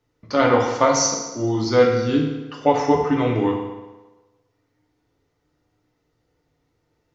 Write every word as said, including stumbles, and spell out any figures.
ont alors face aux alliés trois fois plus nombreux.